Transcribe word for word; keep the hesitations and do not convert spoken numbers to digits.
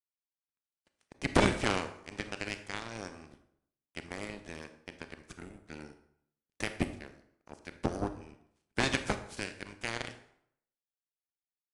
Die Bücher in den Regalen, Gemälde hinter dem Flügel, Teppiche auf dem Boden, wilde Füchse im Garten.